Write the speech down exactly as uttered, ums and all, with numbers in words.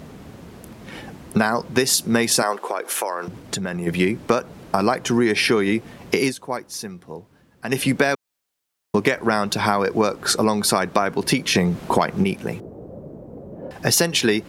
Now, this may sound quite foreign to many of you, but I'd like to reassure you it is quite simple, and if you bear with me, we'll get round to how it works alongside Bible teaching quite neatly. Essentially,